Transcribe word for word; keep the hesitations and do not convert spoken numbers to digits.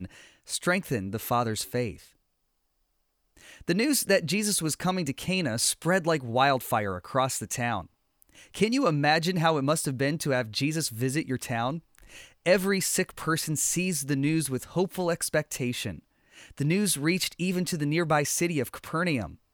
strengthened the father's faith. The news that Jesus was coming to Cana spread like wildfire across the town. Can you imagine how it must have been to have Jesus visit your town? Every sick person seized the news with hopeful expectation. The news reached even to the nearby city of Capernaum.